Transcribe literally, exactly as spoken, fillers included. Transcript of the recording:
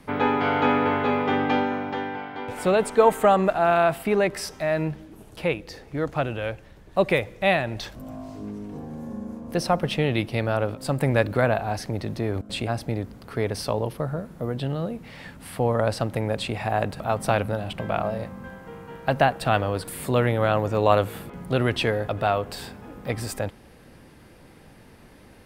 So let's go from uh, Felix and Kate. You're a putted. Okay, and this opportunity came out of something that Greta asked me to do. She asked me to create a solo for her originally for uh, something that she had outside of the National Ballet. At that time, I was flirting around with a lot of literature about existential.